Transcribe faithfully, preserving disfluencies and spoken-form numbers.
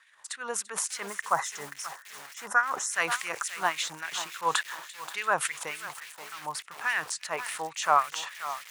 To Elizabeth's timid questions, she vouchsafed the explanation that she could do everything and was prepared to take full charge.